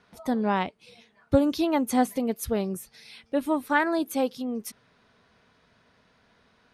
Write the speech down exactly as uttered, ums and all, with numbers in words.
left and right, blinking and testing its wings, before finally taking to